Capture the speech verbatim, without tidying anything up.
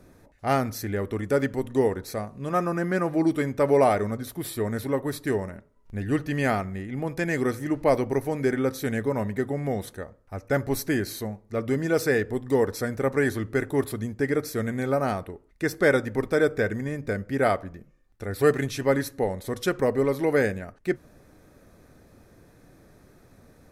Anzi, le autorità di Podgorica non hanno nemmeno voluto intavolare una discussione sulla questione. Negli ultimi anni il Montenegro ha sviluppato profonde relazioni economiche con Mosca. Al tempo stesso, dal duemilasei Podgorica ha intrapreso il percorso di integrazione nella NATO, che spera di portare a termine in tempi rapidi. Tra i suoi principali sponsor c'è proprio la Slovenia, che